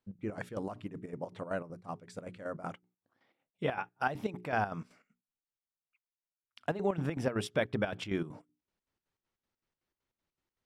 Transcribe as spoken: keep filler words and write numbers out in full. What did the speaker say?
you know, I feel lucky to be able to write on the topics that I care about. Yeah, I think um, I think one of the things I respect about you